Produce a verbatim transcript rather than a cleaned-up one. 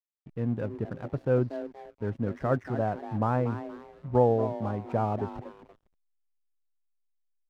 end of different episodes. There's no charge for that. My role, my job is to